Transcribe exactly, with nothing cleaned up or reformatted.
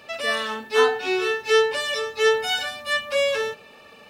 down, up.